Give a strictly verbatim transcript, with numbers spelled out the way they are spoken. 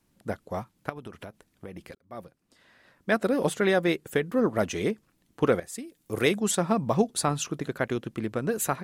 දක්වා තවදුරටත් වැඩි කළ බව. මේ අතර ඔස්ට්‍රේලියාවේ ෆෙඩරල් රජයේ පුරවැසි රේගු සහ බහු සංස්කෘතික කටයුතු පිළිබඳ